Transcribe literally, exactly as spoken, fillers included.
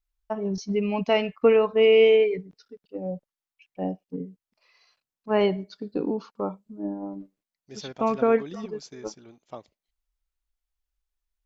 Il y a aussi des montagnes colorées, il y a des trucs, euh, je sais pas, c'est- ouais, il y a des trucs de ouf, quoi. Mais, euh, Mais ça j'ai fait pas partie de la encore eu le temps Mongolie de ou tout c'est voir. c'est le... Enfin,